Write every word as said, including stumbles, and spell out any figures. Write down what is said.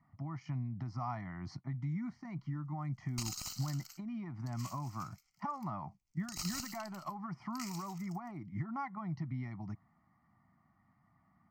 abortion desires, do you think you're going to win any of them over? Hell no. You're you're the guy that overthrew Roe v. Wade. You're not going to be able to